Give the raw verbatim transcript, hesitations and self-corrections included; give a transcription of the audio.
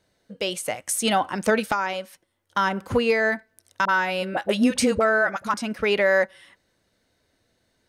basics. You know, I'm thirty-five, I'm queer, I'm a YouTuber, I'm a content creator.